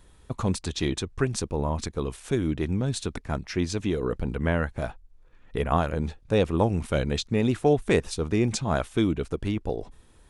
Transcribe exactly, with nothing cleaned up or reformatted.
constitute a principal article of food in most of the countries of Europe and America. In Ireland, they have long furnished nearly four-fifths of the entire food of the people.